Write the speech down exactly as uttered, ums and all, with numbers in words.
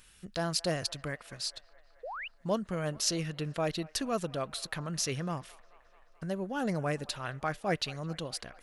downstairs to breakfast. Montmorency had invited two other dogs to come and see him off, and they were whiling away the time by fighting on the doorstep.